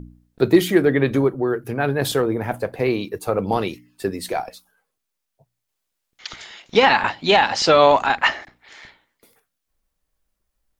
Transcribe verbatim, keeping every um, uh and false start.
But this year they're going to do it where they're not necessarily going to have to pay a ton of money to these guys. Yeah, yeah. So I,